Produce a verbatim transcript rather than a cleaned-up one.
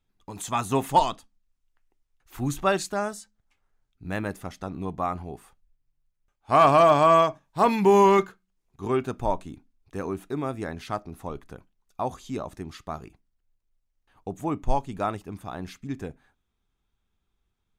Und zwar sofort. Fußballstars? Mehmet verstand nur Bahnhof. Ha, ha, ha, Hamburg, grüllte Porky, der Ulf immer wie ein Schatten folgte, auch hier auf dem Sparri. Obwohl Porky gar nicht im Verein spielte,